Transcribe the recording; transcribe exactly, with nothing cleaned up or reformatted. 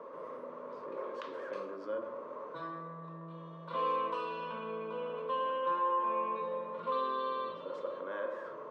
See if my fingers there. So it's like an F.